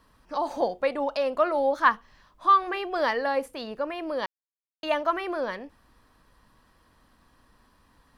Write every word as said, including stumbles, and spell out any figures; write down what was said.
โอ้โหไปดูเองก็รู้ค่ะห้องไม่เหมือนเลยสีก็ไม่เหมือนเตียงก็ไม่เหมือน